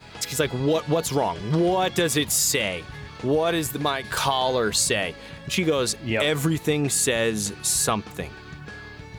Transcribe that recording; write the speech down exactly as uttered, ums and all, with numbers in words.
He's like, what? What's wrong? What does it say? What does the, my collar say? And she goes, yep. Everything says something.